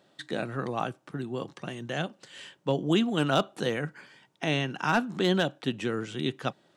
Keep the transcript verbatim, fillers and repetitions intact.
She's got her life pretty well planned out. But we went up there, and I've been up to Jersey a couple